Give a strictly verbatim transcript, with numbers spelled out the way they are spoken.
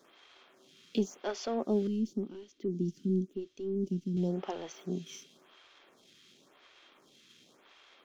It's also a way for us to be communicating government policies.